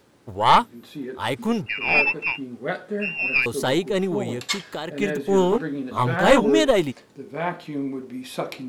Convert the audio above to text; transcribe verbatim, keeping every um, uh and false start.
वा, ऐकून व्यावसायिक आणि वैयक्तिक कारकीर्द पळोवन आमकांय उमेद आयली.